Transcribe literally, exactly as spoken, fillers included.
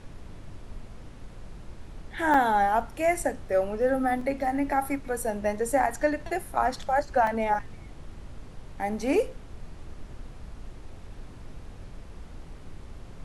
हाँ, आप कह सकते हो, मुझे रोमांटिक गाने काफी पसंद हैं। जैसे आजकल इतने फास्ट फास्ट गाने आ रहे हैं। हाँ जी।